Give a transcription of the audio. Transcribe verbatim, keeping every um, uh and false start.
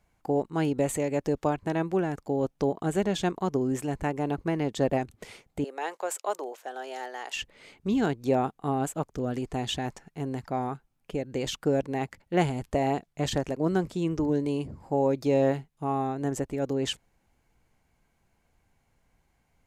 Mai beszélgető partnerem Bulátko Ottó, az er es em adóüzletágának menedzsere. Témánk az adófelajánlás. Mi adja az aktualitását ennek a kérdéskörnek? Lehet-e esetleg onnan kiindulni, hogy a Nemzeti Adó és